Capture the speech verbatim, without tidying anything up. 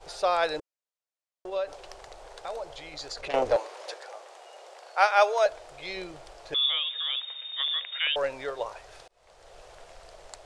aside and what? I want Jesus' kingdom to come. I, I want you to in your life.